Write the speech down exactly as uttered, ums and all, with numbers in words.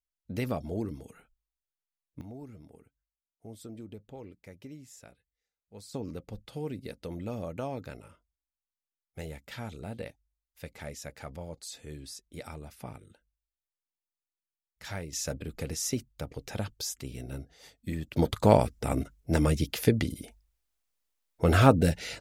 Det var mormor. Mormor, hon som gjorde polkagrisar och sålde på torget om lördagarna. Men jag kallade för Kajsa Kavats hus i alla fall. Kajsa brukade sitta på trappstenen ut mot gatan när man gick förbi. Hon hade